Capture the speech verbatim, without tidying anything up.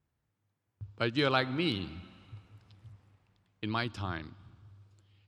But you're like me. In my time,